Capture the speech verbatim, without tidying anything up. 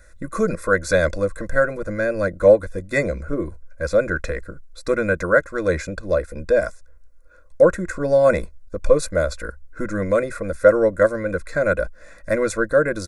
You couldn't, for example, have compared him with a man like Golgotha Gingham, who, as Undertaker, stood in a direct relation to life and death. Or to Trelawney, the postmaster, who drew money from the federal government of Canada and was regarded as